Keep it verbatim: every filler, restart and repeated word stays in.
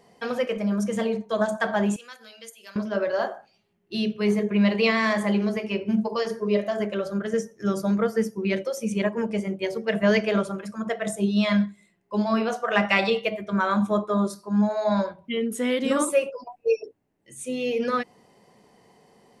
de que teníamos que salir todas tapadísimas, no investigamos la verdad, y pues el primer día salimos de que un poco descubiertas, de que los hombres, los hombros descubiertos, y sí era como que sentía súper feo de que los hombres cómo te perseguían, cómo ibas por la calle y que te tomaban fotos, cómo... ¿En serio? No sé, como que... Sí, no...